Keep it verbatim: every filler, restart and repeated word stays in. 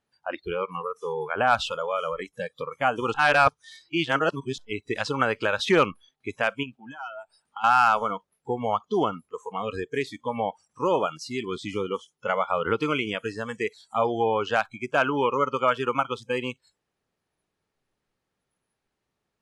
al historiador Norberto Galayo, al abogado laboralista Héctor Recalde, bueno, y Jean Ratcliffe este, hacer una declaración que está vinculada a, bueno, cómo actúan los formadores de precios y cómo roban, ¿sí?, el bolsillo de los trabajadores. Lo tengo en línea precisamente a Hugo Yasky. ¿Qué tal, Hugo? Roberto Caballero, Marcos Cittadini.